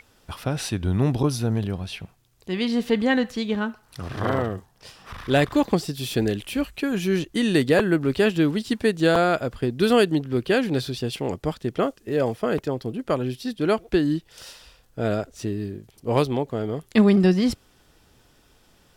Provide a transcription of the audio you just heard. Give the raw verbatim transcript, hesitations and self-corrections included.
Interface et de nombreuses améliorations. T'as vu, j'ai fait bien le tigre. Hein. Ah. La Cour constitutionnelle turque juge illégal le blocage de Wikipédia. Après deux ans et demi de blocage, une association a porté plainte et a enfin été entendue par la justice de leur pays. Voilà, c'est heureusement quand même. Hein. Et Windows dix